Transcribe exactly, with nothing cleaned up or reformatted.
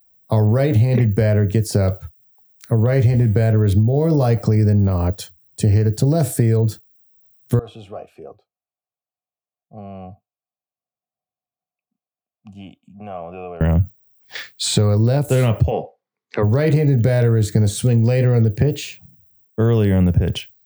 a right-handed batter gets up, a right-handed batter is more likely than not to hit it to left field versus right field. Uh, yeah, no, the other way around. So a left... They're going to pull. A right-handed batter is going to swing later on the pitch. Earlier on the pitch.